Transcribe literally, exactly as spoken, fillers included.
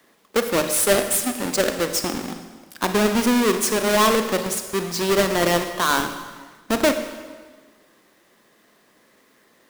o forse si fingerebbe il sogno. Abbiamo bisogno del surreale per sfuggire alla realtà, ma poi